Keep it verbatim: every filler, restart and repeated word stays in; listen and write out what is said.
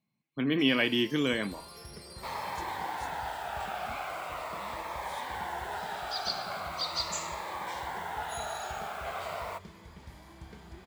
มันไม่มีอะไรดีขึ้นเลยอะหมอ